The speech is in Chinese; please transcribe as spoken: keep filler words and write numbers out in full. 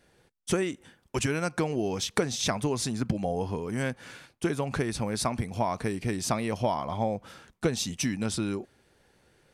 所以我觉得那跟我更想做的事情是不谋而合，因为最终可以成为商品化，可以可以商业化，然后更喜剧，那是